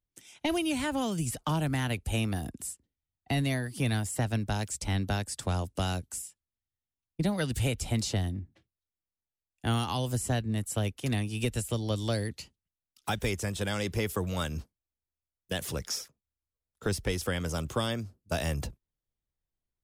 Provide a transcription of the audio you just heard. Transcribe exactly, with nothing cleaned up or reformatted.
And when you have all of these automatic payments and they're, you know, seven bucks, ten bucks, twelve bucks, you don't really pay attention. Uh, all of a sudden, it's like, you know, you get this little alert. I pay attention. I only pay for one. Netflix. Chris pays for Amazon Prime. The end.